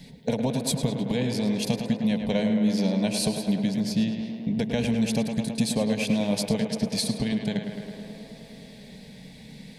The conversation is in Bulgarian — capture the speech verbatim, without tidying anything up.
работят супер добре за нещата, които ние правим и за наши собствени бизнеси. Да кажем, нещата, които ти слагаш на сториката ти, супер интерактивни.